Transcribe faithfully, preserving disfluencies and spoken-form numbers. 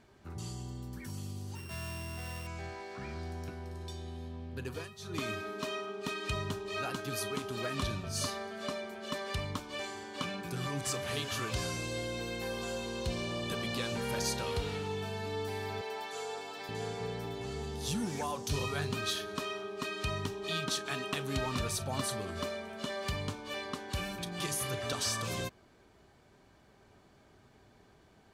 But eventually, that gives way to vengeance. The roots of hatred that began to fester. You vowed to avenge each and everyone responsible, to kiss the dust of your